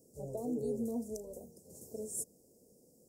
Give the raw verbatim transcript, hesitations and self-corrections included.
А там видно горы. Красиво.